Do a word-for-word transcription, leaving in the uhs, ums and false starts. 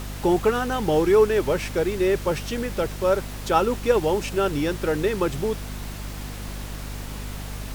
કોંકણાના મૌર્યોને વશ કરીને પશ્ચિમી તટ પર ચાલુક્ય વંશના નિયંત્રણને મજબૂત